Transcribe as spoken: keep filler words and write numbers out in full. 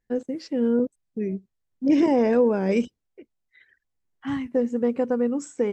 Tá sem chance. É, uai. Ai, então, se bem que eu também não sei.